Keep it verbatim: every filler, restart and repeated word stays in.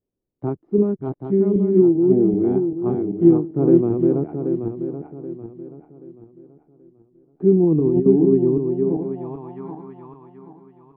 竜巻注意情報が発表されました。雲のようよ